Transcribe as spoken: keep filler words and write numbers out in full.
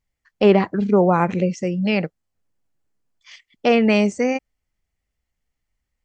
era robarle ese dinero. En ese